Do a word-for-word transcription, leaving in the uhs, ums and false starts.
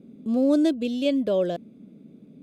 മൂന്ന് billion dollar